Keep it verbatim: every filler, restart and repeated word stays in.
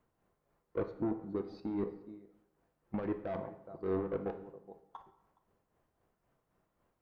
поскольку за все Маритану, за его работу.